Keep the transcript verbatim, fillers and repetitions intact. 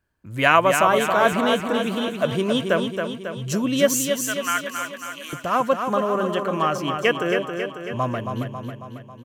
व्यावसायिकाभिनेतृभिः अभिनीतं Julius Caesar नाटकम् तावत् मनोरञ्जकम् आसीत् यत् मम